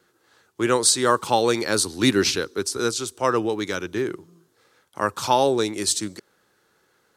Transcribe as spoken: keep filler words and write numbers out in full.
We don't see our calling as leadership. It's, that's just part of what we got to do. Our calling is to